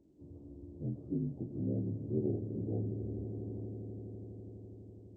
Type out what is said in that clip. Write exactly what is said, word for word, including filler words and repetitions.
Мультфильм «Покемоны» здоровый,